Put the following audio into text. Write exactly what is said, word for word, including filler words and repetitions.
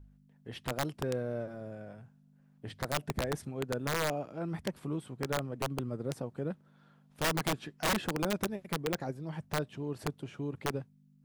اشتغلت آه، اشتغلت كاسمه ايه ده اللي هو انا محتاج فلوس وكده جنب المدرسه وكده. فما كانش اي شغلانه تانية، كان بيقول لك عايزين واحد تلات شهور ست شهور كده.